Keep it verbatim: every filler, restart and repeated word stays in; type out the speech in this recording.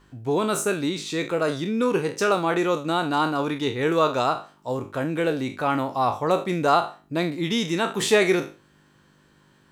ಬೋನಸ್ಸಲ್ಲಿ ಶೇಕಡ ಇನ್ನೂರ್ ಹೆಚ್ಚಳ ಮಾಡಿರೋದ್ನ ನಾನ್ ಅವ್ರಿಗೆ ಹೇಳ್ವಾಗ ಅವ್ರ್ ಕಣ್ಗಳಲ್ಲಿ ಕಾಣೋ ಆ ಹೊಳಪಿಂದ ನಂಗ್ ಇಡೀ ದಿನ ಖುಷಿಯಾಗಿರತ್.